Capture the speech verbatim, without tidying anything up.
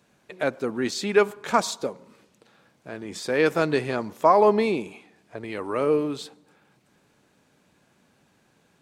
at the receipt of custom. And he saith unto him, Follow me. And he arose